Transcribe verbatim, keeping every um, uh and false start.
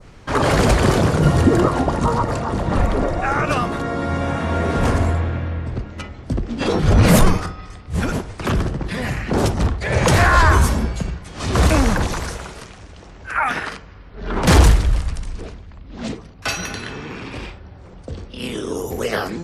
You will